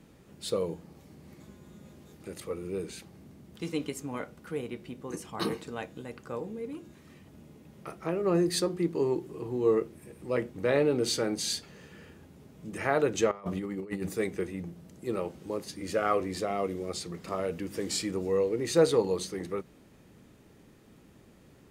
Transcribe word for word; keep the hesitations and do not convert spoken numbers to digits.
So that's what it is. Do you think it's more creative people, it's harder to like let go, maybe? I, I don't know. I think some people who are like Van, in a sense, had a job. You you'd think that he, you know, once he's out, he's out. He wants to retire, do things, see the world, and he says all those things, but.